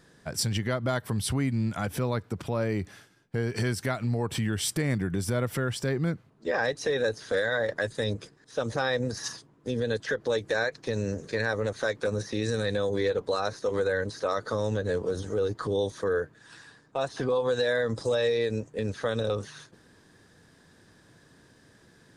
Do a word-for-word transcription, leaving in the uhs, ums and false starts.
Since you got back from Sweden, I feel like the play has gotten more to your standard. Is that a fair statement? Yeah, I'd say that's fair. I, I think sometimes even a trip like that can, can have an effect on the season. I know we had a blast over there in Stockholm, and it was really cool for us to go over there and play in, in front of